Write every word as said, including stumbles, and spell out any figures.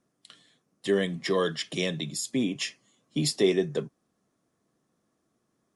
During George Gandy's speech, he stated the